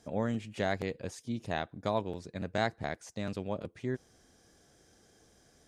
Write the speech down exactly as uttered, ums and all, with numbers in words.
An orange jacket, a ski cap, goggles, and a backpack stands on what appears